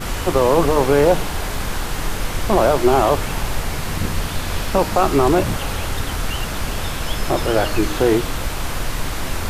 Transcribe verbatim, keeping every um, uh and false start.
The dog over here. Well, I have now. No pattern on it. Not that I can see.